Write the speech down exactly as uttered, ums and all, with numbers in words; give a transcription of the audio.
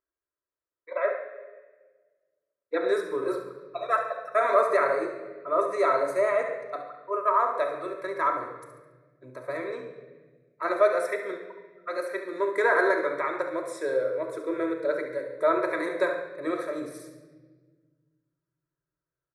يا ابني اصبر اصبر، انا انت فاهم انا قصدي على ايه؟ انا قصدي على ساعه اما القرعه بتاعت الدور التاني اتعملت، انت فاهمني؟ انا فجاه صحيت من فجاه صحيت من النوم كده، قال لك ده انت عندك ماتش ماتش قمه يوم الثلاثاء الجاي. الكلام ده كان امتى؟ كان يوم الخميس.